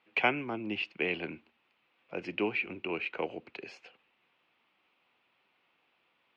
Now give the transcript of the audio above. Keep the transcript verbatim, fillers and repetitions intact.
kann man nicht wählen, weil sie durch und durch korrupt ist.